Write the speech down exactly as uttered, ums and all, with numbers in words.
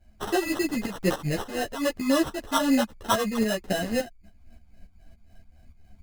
So this is just dismiss it, and like most of the time that's probably like that.